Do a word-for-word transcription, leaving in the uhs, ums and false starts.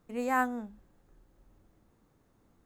หรือยัง